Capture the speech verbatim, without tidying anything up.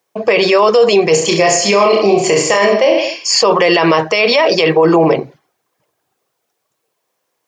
un periodo de investigación incesante sobre la materia y el volumen.